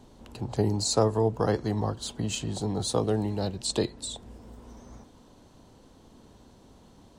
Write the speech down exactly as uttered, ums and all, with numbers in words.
It contains several brightly marked species in the southern United States.